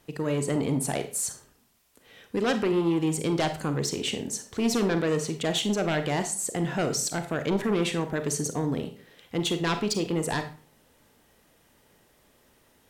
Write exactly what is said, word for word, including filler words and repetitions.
takeaways, and insights. We love bringing you these in-depth conversations. Please remember the suggestions of our guests and hosts are for informational purposes only and should not be taken as act